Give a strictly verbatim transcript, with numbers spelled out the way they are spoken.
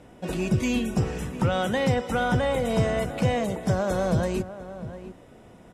গীতি প্রাণে প্রাণে একে তাই